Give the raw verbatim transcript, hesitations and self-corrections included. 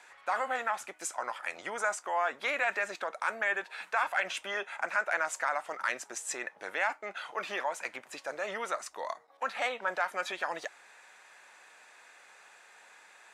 Darüber hinaus gibt es auch noch einen User Score. Jeder, der sich dort anmeldet, darf ein Spiel anhand einer Skala von eins bis zehn bewerten und hieraus ergibt sich dann der User Score. Und hey, man darf natürlich auch nicht